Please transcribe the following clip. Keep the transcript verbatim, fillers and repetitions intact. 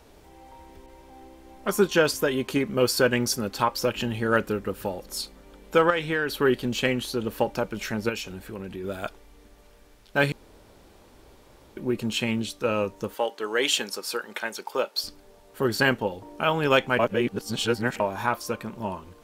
I suggest that you keep most settings in the top section here at their defaults. Though right here is where you can change the default type of transition if you want to do that. Now here we can change the default durations of certain kinds of clips. For example, I only like my baby a half second long.